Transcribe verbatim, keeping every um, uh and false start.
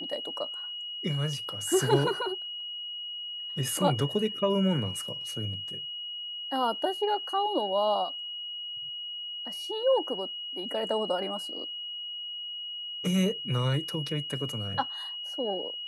みたいとか。え、マジか、すごい。え、そのまどこで買うもんなんですか、そういうのって。あ、私が買うのは、あ、新大久保って行かれたことあります？え、ない、東京行ったことない。あ、そう。